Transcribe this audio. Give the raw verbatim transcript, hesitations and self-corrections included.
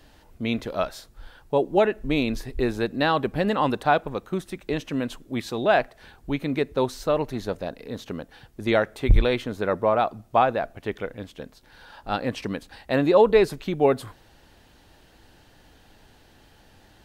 mean to us? Well, what it means is that now, depending on the type of acoustic instruments we select, we can get those subtleties of that instrument, the articulations that are brought out by that particular instance, uh, instruments. And in the old days of keyboards,